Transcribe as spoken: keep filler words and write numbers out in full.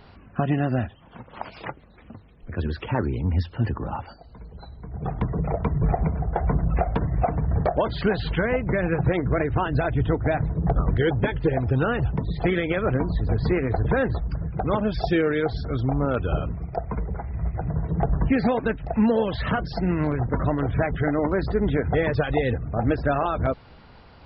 How do you know that? Because he was carrying his photograph. What's Lestrade going to think when he finds out you took that? I'll give it back to him tonight. Stealing evidence is a serious offence. Not as serious as murder. You thought that Morse Hudson was the common factor in all this, didn't you? Yes, I did. But Mister Harker...